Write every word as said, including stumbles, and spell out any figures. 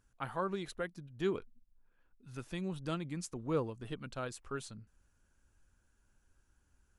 I hardly expected to do it. The thing was done against the will of the hypnotized person.